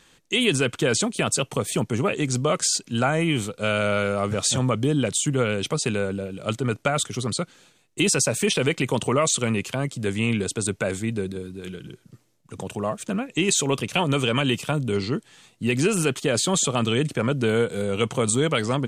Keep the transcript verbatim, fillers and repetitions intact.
Et il y a des applications qui en tirent profit. On peut jouer à Xbox Live euh, en version mobile là-dessus. Là, je pense que c'est le, le, le Ultimate Pass, quelque chose comme ça. Et ça s'affiche avec les contrôleurs sur un écran qui devient l'espèce de pavé de, de, de, de, de le contrôleur, finalement. Et sur l'autre écran, on a vraiment l'écran de jeu. Il existe des applications sur Android qui permettent de euh, reproduire, par exemple,